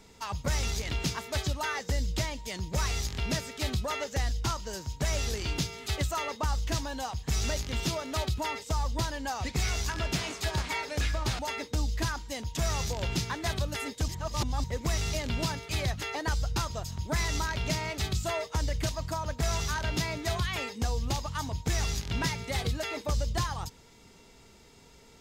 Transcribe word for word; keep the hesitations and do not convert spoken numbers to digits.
Banking, I specialize in ganking white Mexican brothers and others daily. It's all about coming up, making sure no punks are running up. Because I'm a gangster having fun, walking through Compton, terrible. I never listened to um, it went in one ear and out the other. Ran my gang, so undercover, call a girl out of name. Yo, I ain't no lover, I'm a pimp, Mac Daddy, looking for the dollar.